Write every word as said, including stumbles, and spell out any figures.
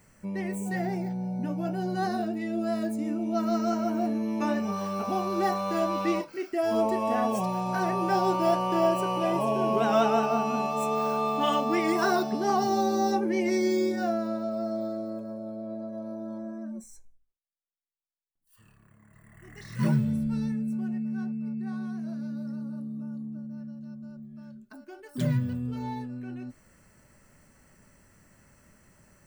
They say no one will love you as you are, but I won't let them beat me down to dust. I know that there's a place for us, for we are glorious. The sharpest words wanna cut me down. I'm gonna send the